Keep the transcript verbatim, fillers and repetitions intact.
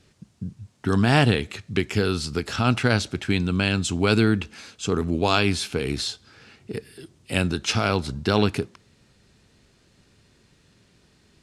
dramatic because the contrast between the man's weathered, sort of wise face and the child's delicate